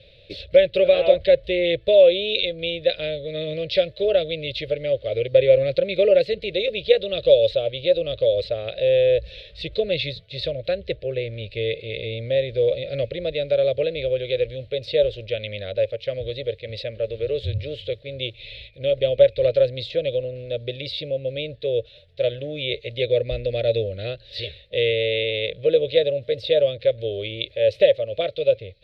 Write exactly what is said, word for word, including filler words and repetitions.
Ben trovato anche a te. Poi mi da... non c'è ancora, quindi ci fermiamo qua, dovrebbe arrivare un altro amico. Allora sentite, io vi chiedo una cosa, vi chiedo una cosa, eh, siccome ci, ci sono tante polemiche in merito, eh, no, prima di andare alla polemica voglio chiedervi un pensiero su Gianni Minà. Dai, facciamo così perché mi sembra doveroso e giusto, e quindi noi abbiamo aperto la trasmissione con un bellissimo momento tra lui e Diego Armando Maradona. Sì. Eh, volevo chiedere un pensiero anche a voi. eh, Stefano, parto da te.